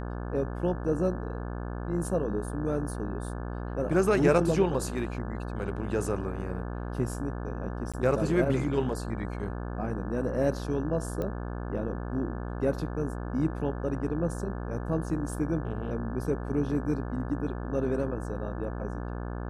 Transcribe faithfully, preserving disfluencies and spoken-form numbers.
e, prompt yazan e, bir insan oluyorsun, mühendis oluyorsun. Yani biraz daha yaratıcı olması gerekiyor büyük ihtimalle bu yazarların yani. Kesinlikle. Yani kesinlikle. Yaratıcı ve bilgili olması gerekiyor. Aynen. Yani eğer şey olmazsa, yani bu gerçekten iyi promptlara girmezsen, yani tam senin istediğin, yani mesela projedir, bilgidir, bunları veremez yani abi yapay zeka.